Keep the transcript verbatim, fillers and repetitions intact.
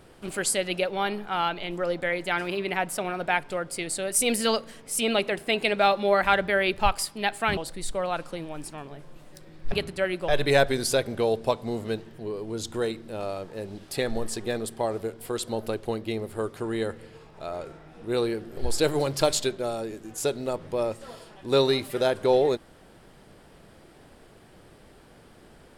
for Sid to get one um, and really bury it down. We even had someone on the back door too. So it seems to seem like they're thinking about more how to bury pucks net front because we score a lot of clean ones normally. Get the dirty goal. Had to be happy with the second goal. Puck movement w- was great, uh, and Tam once again was part of it. First multi-point game of her career. Uh, really, almost everyone touched it. Uh, setting up uh, Lily for that goal.